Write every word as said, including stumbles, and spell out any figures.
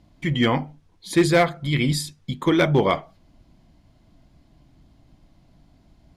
Étudiant, César Guiris y collabora.